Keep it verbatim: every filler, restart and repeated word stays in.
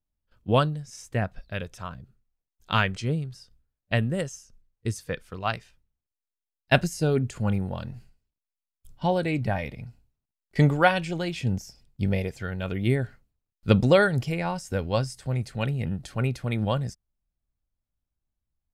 one step at a time. I'm James, and this is Fit for Life. Episode twenty-one, Holiday Dieting. Congratulations, you made it through another year. The blur and chaos that was twenty twenty and twenty twenty-one is